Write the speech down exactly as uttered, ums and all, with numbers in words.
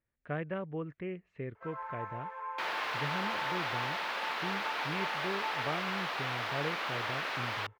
ᱠᱟᱭᱫᱟ ᱵᱚᱞᱛᱮ ᱥᱮᱨᱚᱠᱚᱢ ᱠᱟᱭᱫᱟ ᱡᱟᱦᱟᱱᱟᱜ ᱫᱚ ᱵᱟᱝ ᱤᱧ ᱱᱤᱛ ᱫᱚ ᱵᱟᱝ ᱤᱧ ᱥᱮᱬᱟ ᱫᱟᱲᱮ ᱠᱟᱣᱫᱟ ᱤᱧ ᱫᱚ